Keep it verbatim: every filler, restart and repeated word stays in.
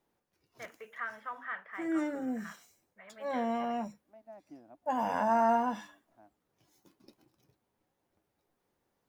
Netflix ทางช่องผ่านไทยก็คือค่ะไม่ไม่เจอไม่น่าเจอครับ